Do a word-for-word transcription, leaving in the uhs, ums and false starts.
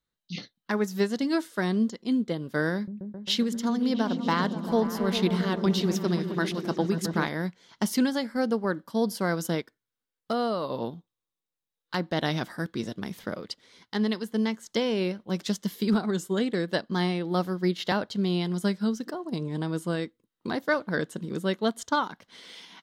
I was visiting a friend in Denver. She was telling me about a bad cold sore she'd had when she was filming a commercial a couple weeks prior. As soon as I heard the word cold sore, I was like, oh, I bet I have herpes in my throat. And then it was the next day, like just a few hours later, that my lover reached out to me and was like, how's it going? And I was like, my throat hurts. And he was like, let's talk.